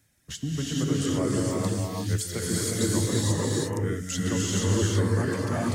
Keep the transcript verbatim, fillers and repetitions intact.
Zacznijmy będziemy pracowali na wstępie przy drodze